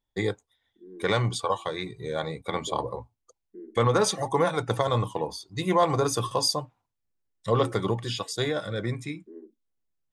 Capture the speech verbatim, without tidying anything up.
ديت مم. كلام بصراحه ايه يعني، كلام صعب قوي. مم. فالمدارس الحكوميه احنا اتفقنا ان خلاص. تيجي بقى المدارس الخاصه، اقول لك مم. تجربتي الشخصيه. انا بنتي مم.